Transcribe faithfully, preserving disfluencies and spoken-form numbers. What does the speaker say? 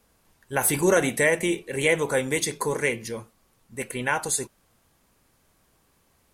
La figura di Teti rievoca invece Correggio, declinato secondo